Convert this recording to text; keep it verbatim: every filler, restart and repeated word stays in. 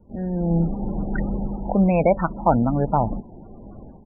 อืมคุณเมย์ได้พักผ่อนบ้างหรือเปล่า